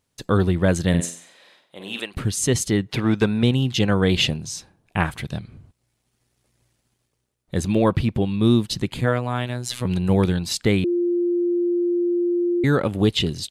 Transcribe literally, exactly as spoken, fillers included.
early residents and even persisted through the many generations after them. As more people moved to the Carolinas from the northern states, fear of witches